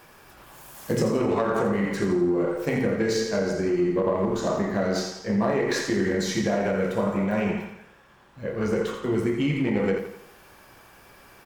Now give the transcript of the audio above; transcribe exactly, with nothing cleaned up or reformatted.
It's a little hard for me to uh, think of this as the Baba Muksa, because in my experience, she died on the twenty-ninth. It was the, it was the evening of the